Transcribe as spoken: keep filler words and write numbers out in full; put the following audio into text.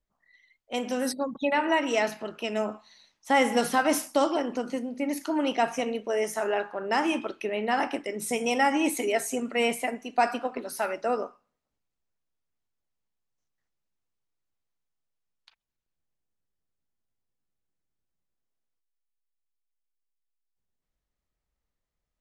Entonces, ¿con quién hablarías? Porque no, sabes, lo sabes todo, entonces no tienes comunicación ni puedes hablar con nadie porque no hay nada que te enseñe nadie y serías siempre ese antipático que lo sabe todo.